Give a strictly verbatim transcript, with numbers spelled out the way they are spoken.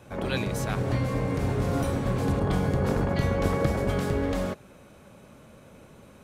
naturaleza.